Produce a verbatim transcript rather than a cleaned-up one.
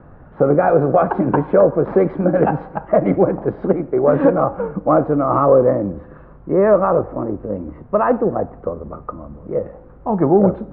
So the guy was watching the show for six minutes and he went to sleep. He wants to know, wants to know how it ends. Yeah, a lot of funny things. But I do like to talk about Carmel, yeah. Okay, well,